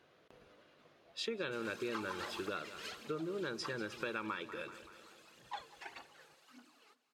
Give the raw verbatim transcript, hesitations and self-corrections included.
Llegan a una tienda en la ciudad, donde una anciana espera a Michael.